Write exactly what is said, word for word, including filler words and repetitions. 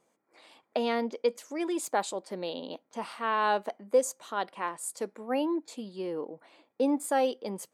And it's really special to me to have this podcast to bring to you insight, inspiration,